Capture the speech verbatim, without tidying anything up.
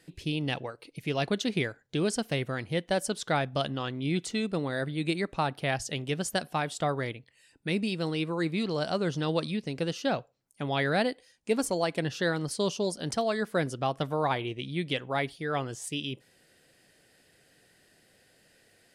P Network. If you like what you hear, do us a favor and hit that subscribe button on YouTube and wherever you get your podcasts and give us that five-star rating. Maybe even leave a review to let others know what you think of the show. And while you're at it, give us a like and a share on the socials and tell all your friends about the variety that you get right here on the C E P.